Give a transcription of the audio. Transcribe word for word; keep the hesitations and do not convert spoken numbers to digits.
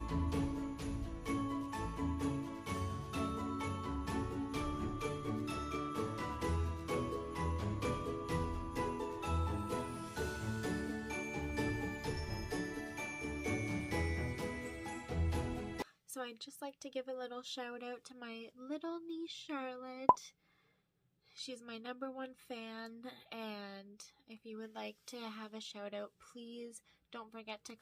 So I'd just like to give a little shout out to my little niece Charlotte. She's my number one fan, and if you would like to have a shout out, please don't forget to